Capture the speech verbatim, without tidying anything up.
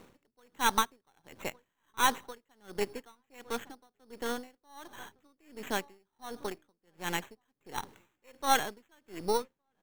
পরীক্ষা বাতিল করা হয়েছে। আজ পরীক্ষা নৈর্ব্যক্তিক অংশে প্রশ্নপত্র বিতরণের পর ত্রুটির বিষয়টি হল পরীক্ষকদের জানায় শিক্ষার্থীরা। এরপর বিষয়টি বোর্ড